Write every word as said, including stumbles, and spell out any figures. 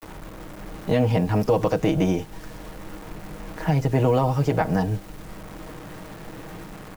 ยังเห็นทำตัวปกติดีใครจะไปรู้แล้วว่าเขาคิดแบบนั้น